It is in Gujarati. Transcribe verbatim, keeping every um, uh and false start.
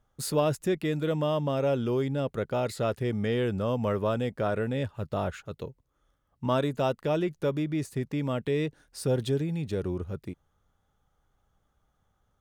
સ્વાસ્થ્ય કેન્દ્રમાં મારા લોહીના પ્રકાર સાથે મેળ ન મળવાને કારણે હતાશ હતો. મારી તાત્કાલિક તબીબી સ્થિતિ માટે સર્જરીની જરૂર હતી.